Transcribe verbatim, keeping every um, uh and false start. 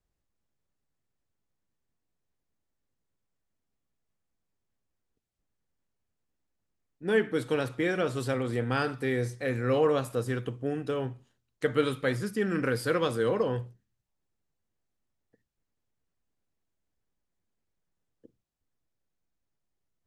No, y pues con las piedras, o sea, los diamantes, el oro hasta cierto punto, que pues los países tienen reservas de oro.